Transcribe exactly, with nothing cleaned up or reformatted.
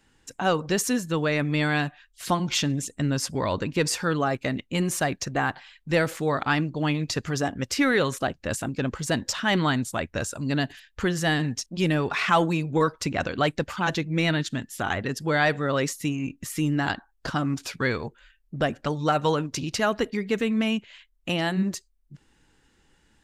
oh, this is the way Amira functions in this world. It gives her like an insight to that. Therefore, I'm going to present materials like this. I'm going to present timelines like this. I'm going to present, you know, how we work together. Like the project management side is where I've really see, seen that come through, like the level of detail that you're giving me and